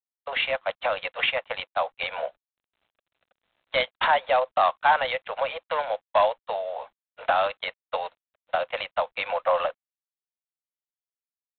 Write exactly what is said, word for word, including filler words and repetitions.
tu xe phải chờ giờ tu xe thì lì tàu kế mù chạy hai dầu tỏ cá này chủ mỗi ít tu một bộ tù đợi chạy tù đợi thì lì tàu kế mù rồi là